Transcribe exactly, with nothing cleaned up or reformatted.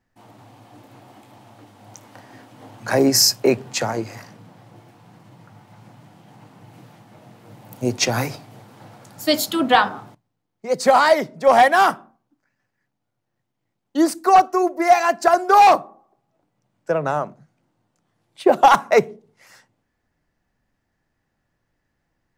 Guys, एक चाय है, ये चाय। Switch to drama. ये चाय जो है ना, इसको तू पिएगा चंदू, तेरा नाम चाय।